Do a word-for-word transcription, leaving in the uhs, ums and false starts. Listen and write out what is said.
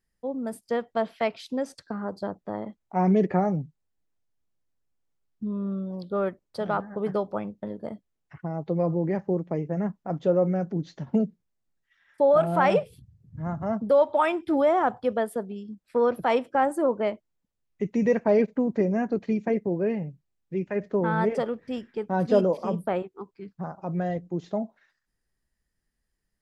वो mister perfectionist कहा जाता है? आमिर खान। हम्म, गुड। चलो आपको भी हाँ। दो पॉइंट मिल गए। हाँ, तो अब हो गया फोर फाइव है ना। अब चलो, अब मैं पूछता हूँ। फोर आ, फाइव? हाँ हाँ। दो पॉइंट हुए आपके बस अभी। फोर फाइव कहाँ से हो गए? इतनी देर फाइव टू थे ना, तो थ्री फाइव हो गए। थ्री फाइव तो हाँ होंगे। चलो ठीक है, हाँ थ्री चलो, थ्री अब। Five okay. हाँ, अब मैं एक पूछता हूँ।